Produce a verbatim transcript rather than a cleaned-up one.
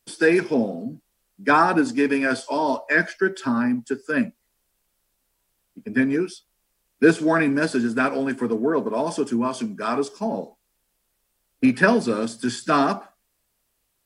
stay home, God is giving us all extra time to think. He continues, this warning message is not only for the world, but also to us whom God has called. He tells us to stop,